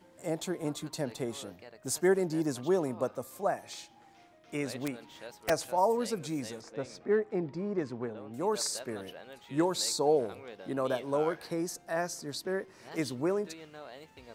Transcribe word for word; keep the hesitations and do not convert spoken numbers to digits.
enter into temptation. The spirit indeed is willing, but the flesh is weak. As followers of Jesus, the spirit indeed is willing. Your spirit, your soul, you know, that lowercase s, your spirit is willing to